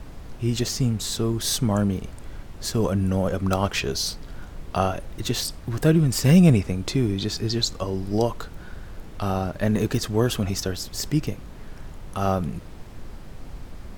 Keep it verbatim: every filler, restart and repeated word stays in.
he just seems so smarmy, so annoy obnoxious. Uh, it just, without even saying anything too, it's just, it's just a look. Uh, and it gets worse when he starts speaking. Um,